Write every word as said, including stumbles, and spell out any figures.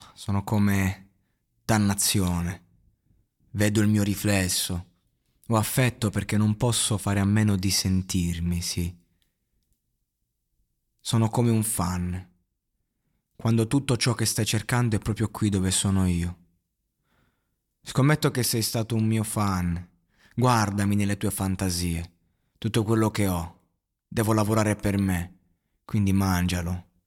sono come dannazione. Vedo il mio riflesso. Ho affetto perché non posso fare a meno di sentirmi, sì. Sono come un fan, quando tutto ciò che stai cercando è proprio qui dove sono io. Scommetto che sei stato un mio fan. Guardami nelle tue fantasie. Tutto quello che ho. Devo lavorare per me, quindi mangialo.